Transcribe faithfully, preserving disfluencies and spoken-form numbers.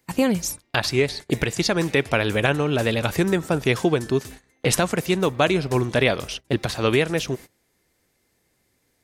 Así es, y precisamente para el verano la Delegación de Infancia y Juventud está ofreciendo varios voluntariados. El pasado viernes un